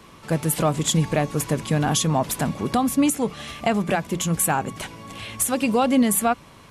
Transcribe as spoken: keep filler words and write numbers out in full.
katastrofičnih pretpostavki o našem opstanku. U tom smislu, evo praktičnog saveta. Svake godine svak